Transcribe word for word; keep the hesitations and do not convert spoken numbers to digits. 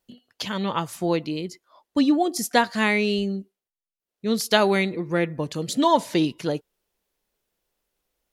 cannot afford it, but you want to start carrying, you want to start wearing red bottoms, not fake, like